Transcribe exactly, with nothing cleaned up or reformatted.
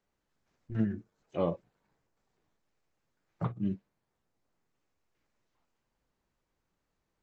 إمم. آه. إمم.